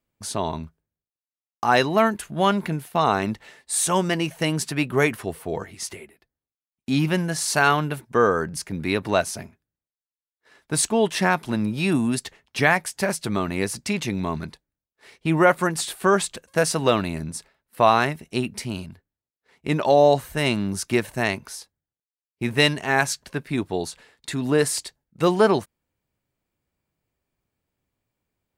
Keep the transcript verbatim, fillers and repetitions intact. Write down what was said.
song. I learnt one can find so many things to be grateful for, he stated. Even the sound of birds can be a blessing. The school chaplain used Jack's testimony as a teaching moment. He referenced First Thessalonians five eighteen. In all things give thanks. He then asked the pupils to list the little